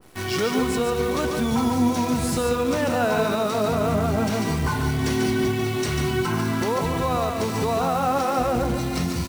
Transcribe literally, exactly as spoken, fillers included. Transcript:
Je vous offre tous mes rêves. Pour toi, pour toi.